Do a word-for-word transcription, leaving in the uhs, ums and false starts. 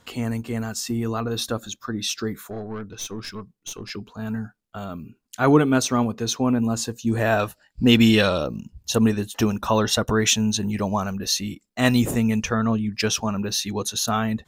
can and cannot see. A lot of this stuff is pretty straightforward, the social social planner. Um, I wouldn't mess around with this one unless if you have maybe um, somebody that's doing color separations and you don't want them to see anything internal. You just want them to see what's assigned.